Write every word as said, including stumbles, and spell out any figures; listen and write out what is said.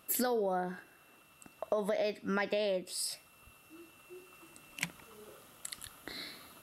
floor over at my dad's.